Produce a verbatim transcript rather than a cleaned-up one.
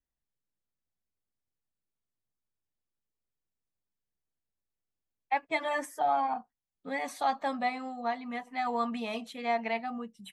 É porque não é só, não é só também o alimento, né? O ambiente, ele agrega muito de